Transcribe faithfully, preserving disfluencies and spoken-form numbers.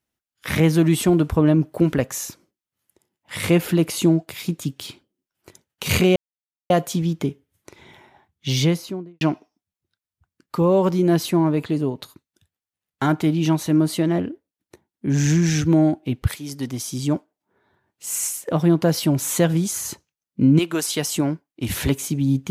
résolution de problèmes complexes, réflexion critique, créativité, gestion des gens, coordination avec les autres, intelligence émotionnelle, jugement et prise de décision, orientation service, négociation et flexibilité